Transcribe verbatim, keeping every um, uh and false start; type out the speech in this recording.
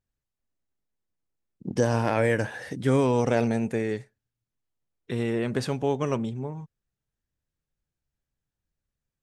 Ya, a ver, yo realmente eh, empecé un poco con lo mismo.